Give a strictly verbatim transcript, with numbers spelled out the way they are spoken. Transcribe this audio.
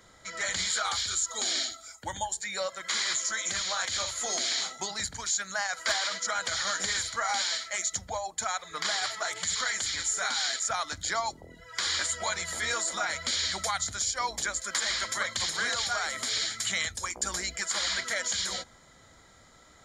That he's after school, where most the other kids treat him like a fool. Bullies push and laugh at him, trying to hurt his pride. H two O taught him to laugh like he's crazy inside. Solid joke, that's what he feels like. He'll watch the show just to take a break from real life. Can't wait till he gets home to catch a new